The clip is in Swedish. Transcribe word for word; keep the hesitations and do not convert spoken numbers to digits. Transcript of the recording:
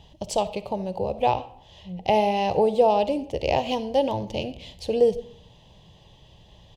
att saker kommer gå bra. Mm. Eh, och gör det inte det, händer någonting, så lite